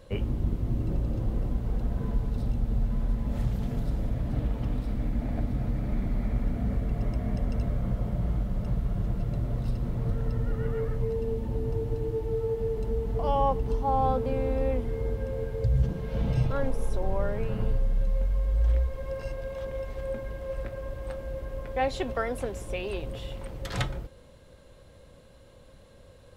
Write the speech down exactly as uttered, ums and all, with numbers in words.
Oh, Paul, dude. I'm sorry. I should burn some sage.